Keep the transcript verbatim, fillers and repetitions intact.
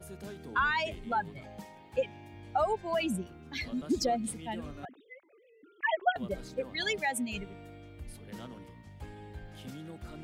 I loved it. It oh Boise, which I was kind of funny. I loved it. It really resonated with me.